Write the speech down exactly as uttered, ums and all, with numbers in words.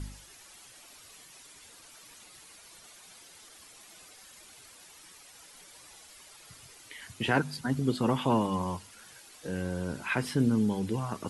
مش عارف اسماعيل بصراحة. آه، حاسس ان الموضوع